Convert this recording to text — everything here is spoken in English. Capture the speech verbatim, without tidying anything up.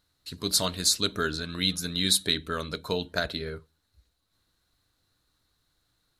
He puts on his slippers and reads the newspaper on the cold patio.